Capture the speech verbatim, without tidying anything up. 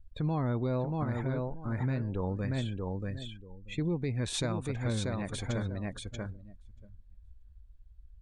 Tomorrow will, Tomorrow I will, hope, I mend all this. Mend all this. She will be herself, will be at, herself home at home in Exeter.